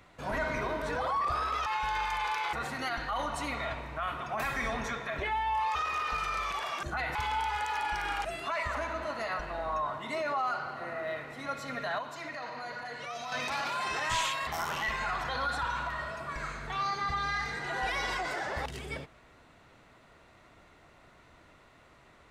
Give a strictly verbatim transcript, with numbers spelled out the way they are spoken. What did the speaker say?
ごひゃくよんじゅうてん。そしてね、青チームなんとごひゃくよんじゅってん。はいはい、ということで、あのー、リレーは、えー、黄色チーム対青チームで行いたいと思います。あの辺からお疲れ様でした。さようなら。